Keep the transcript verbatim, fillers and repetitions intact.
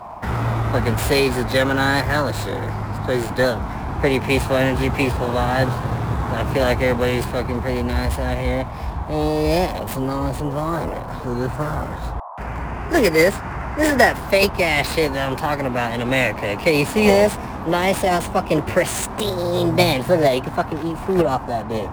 Fucking Sage the Gemini, hella shit. This place is dope. Pretty peaceful energy, peaceful vibes. I feel like everybody's fucking pretty nice out here. And yeah, it's a nice environment for the flowers. Look at this. This is that fake ass shit that I'm talking about in America. Okay, you see this? Nice ass fucking pristine bench. Look at that. You can fucking eat food off that bitch.